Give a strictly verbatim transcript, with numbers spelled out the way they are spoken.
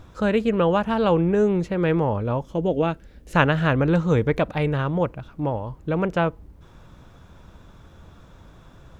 เคยได้ยินมาว่าถ้าเรานึ่งใช่ไหมหมอแล้วเขาบอกว่าสารอาหารมันระเหยไปกับไอ้น้ำหมดอะค่ะหมอแล้วมันจะ